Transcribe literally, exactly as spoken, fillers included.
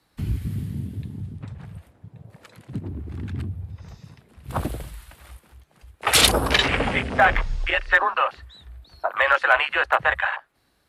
Tic-tac, diez segundos. Al menos el anillo está cerca.